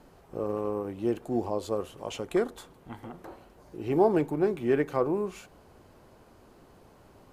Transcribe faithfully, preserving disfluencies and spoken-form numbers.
երկու հազար աշակերտ, հիմա մենք ունենք երեք հարյուր